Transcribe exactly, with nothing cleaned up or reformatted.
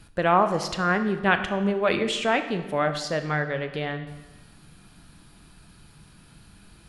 But all this time you've not told me what you're striking for, said Margaret again.